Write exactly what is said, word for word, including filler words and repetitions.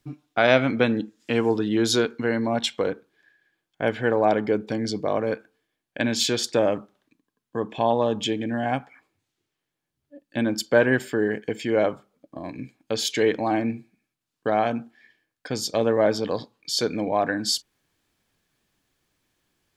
I haven't been able to use it very much, but I've heard a lot of good things about it. And it's just a Rapala Jigging Wrap. And it's better for if you have um, a straight line rod, because otherwise it'll sit in the water and